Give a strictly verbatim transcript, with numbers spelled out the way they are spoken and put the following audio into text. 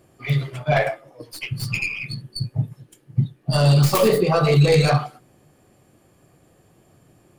نستضيف في هذه الليلة